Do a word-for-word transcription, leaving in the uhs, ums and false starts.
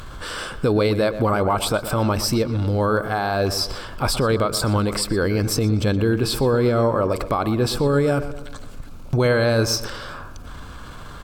The way that when I watch that film, I see it more as a story about someone experiencing gender dysphoria or like body dysphoria. Whereas